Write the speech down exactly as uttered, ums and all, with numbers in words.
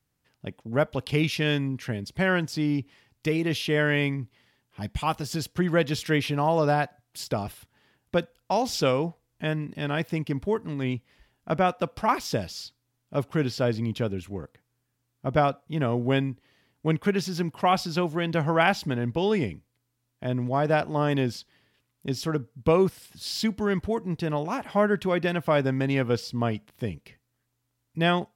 like replication, transparency, data sharing, hypothesis pre-registration, all of that stuff. But also, and, and I think importantly, about the process of criticizing each other's work. About, you know, when when criticism crosses over into harassment and bullying, and why that line is is sort of both super important and a lot harder to identify than many of us might think. Now,